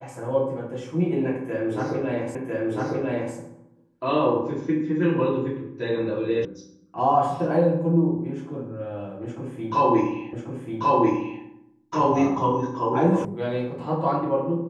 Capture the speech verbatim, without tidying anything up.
هيحصل، هو بتبقى التشويق انك ت- مش عارف ايه اللي بالظبط. هيحصل، مش عارف ايه اللي بالظبط. هيحصل. اه، في في في فيلم برضه فيه بلوتايه جامده قوي اللي هي اه شاتر ايلاند كله بيشكر آه بيشكر فيه، قوي بيشكر فيه. قوي قوي قوي قوي عايز قوي. اشوف يعني، كنت حاطه عندي برضو.